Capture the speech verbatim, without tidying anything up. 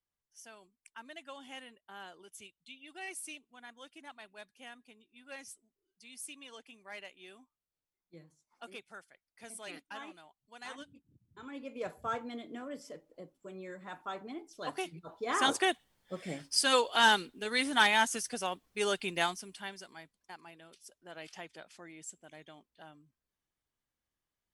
So I'm going to go ahead and uh, let's see. Do you guys see when I'm looking at my webcam? Can you guys, do you see me looking right at you? Yes. Okay, perfect. Because like, I don't know. When I look. I'm going to give you a five minute notice at, at when you have five minutes left. Okay. Yeah. Sounds good. Okay. So um, the reason I asked is because I'll be looking down sometimes at my at my notes that I typed up for you so that I don't um,